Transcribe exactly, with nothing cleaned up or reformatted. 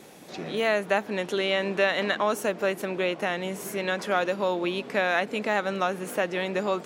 Yes, definitely, and uh, and also I played some great tennis, you know, throughout the whole week. Uh, I think I haven't lost the set during the whole